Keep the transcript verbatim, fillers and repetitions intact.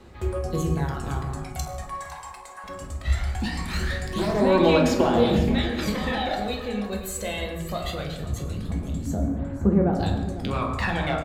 Is it that um Laura will explain. We can withstand fluctuations in the economy, so we'll hear about that. Well, coming up.